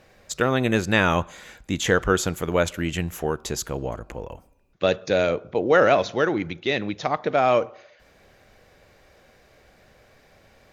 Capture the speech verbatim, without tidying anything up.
Sterling is now the chairperson for the West Region for Tisco Water Polo. But uh, but where else? Where do we begin? We talked about